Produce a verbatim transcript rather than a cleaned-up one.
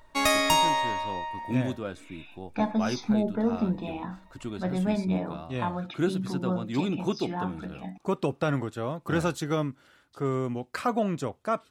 콘센트에서 그 공부도 할 수 있고 와이파이도 다 그쪽에서 할 수 있으니까 예. 그래서 비싸다고 하는데 여기는 그것도 없다면서요. 그것도 없다는 거죠. 그래서 네. 지금 그 뭐 카공족, 카,